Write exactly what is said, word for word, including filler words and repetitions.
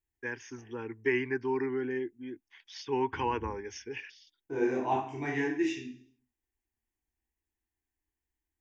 Dersizler. Beyne doğru böyle bir soğuk hava dalgası. Ee, aklıma geldi şimdi.